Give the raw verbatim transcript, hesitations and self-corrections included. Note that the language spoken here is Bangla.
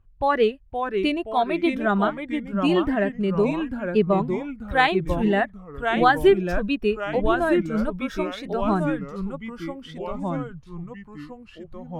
পরে তিনি কমেডি ড্রামা দিল ধড়কনে দো এবং ক্রাইম থ্রিলার ওয়াজির ছবিতে অভিনয়ের জন্য প্রশংসিত হন।